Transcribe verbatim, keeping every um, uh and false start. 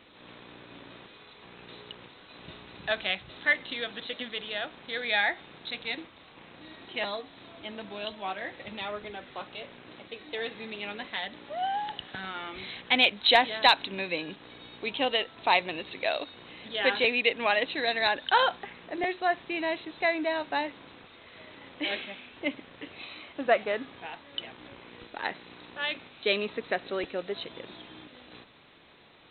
Okay, part two of the chicken video. Here we are, chicken killed in the boiled water, and now we're going to pluck it. I think Sarah's zooming in on the head. Um, and it just yeah. stopped moving. We killed it five minutes ago. Yeah. But Jamie didn't want it to run around. Oh, and there's Lestina. She's coming to help us. Okay. Is that good? Pass. Yeah. Bye. Bye. Jamie successfully killed the chicken.